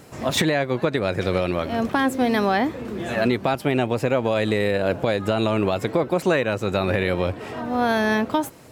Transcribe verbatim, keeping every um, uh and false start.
अस्ट्रेलियाको कति भएको थियो तपाईँ आउनुभएको? पाँच महिना भयो। अनि पाँच महिना बसेर अब अहिले जान लाउनु भएको छ, कसलाई हेरेर छ जाँदाखेरि? अब कस